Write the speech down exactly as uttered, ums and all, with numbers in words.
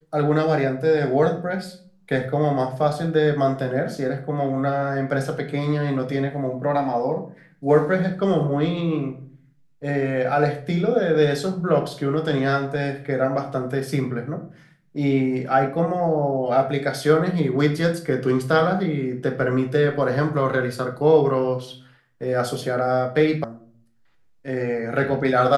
alguna variante de WordPress, que es como más fácil de mantener si eres como una empresa pequeña y no tiene como un programador. WordPress es como muy eh, al estilo de, de esos blogs que uno tenía antes, que eran bastante simples, ¿no? Y hay como aplicaciones y widgets que tú instalas y te permite, por ejemplo, realizar cobros, eh, asociar a PayPal, eh, recopilar